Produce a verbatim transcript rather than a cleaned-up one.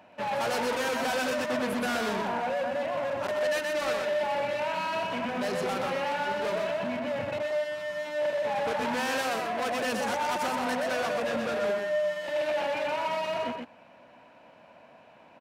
xale bu réew jàll na ci demi-finale yi ak beneen yoon ndeysaan Petit Mela moo di des ak Assane nañ koy wax beneen mbër